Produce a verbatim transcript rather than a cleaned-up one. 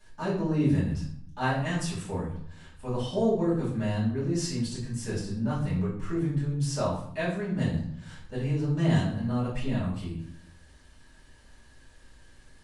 I believe in it. I answer for it. For the whole work of man really seems to consist in nothing but proving to himself every minute that he is a man and not a piano key.